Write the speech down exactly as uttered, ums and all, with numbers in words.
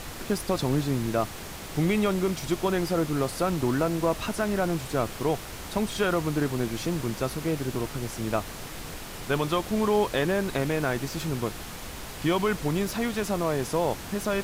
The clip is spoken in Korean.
캐스터 정의진입니다. 국민연금 주주권 행사를 둘러싼 논란과 파장이라는 주제 앞으로 청취자 여러분들이 보내주신 문자 소개해드리도록 하겠습니다. 네, 먼저 콩으로 엔엔엠엔 아이디 쓰시는 분. 기업을 본인 사유재산화해서 회사의